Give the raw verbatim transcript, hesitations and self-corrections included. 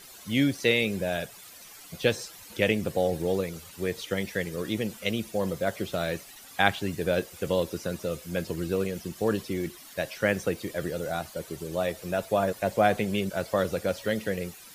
you saying that just getting the ball rolling with strength training or even any form of exercise actually de- develops a sense of mental resilience and fortitude that translates to every other aspect of your life. And that's why that's why I think me, as far as like us strength training,